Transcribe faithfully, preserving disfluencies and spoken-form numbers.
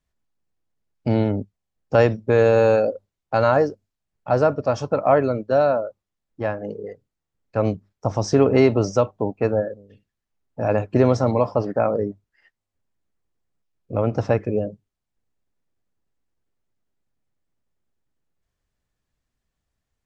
امم طيب، آه، انا عايز عايز اعرف بتاع شاطر ايرلاند ده، يعني كان تفاصيله ايه بالظبط وكده يعني يعني احكي لي مثلا الملخص بتاعه ايه لو انت فاكر يعني.